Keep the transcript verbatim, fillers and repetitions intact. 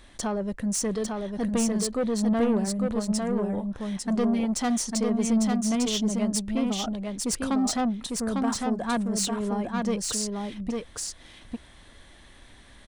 Tulliver considered, Tulliver had been as good as nowhere in point of law, and in the intensity of his indignation against Pivot, his contempt for a baffled adversary like Dix,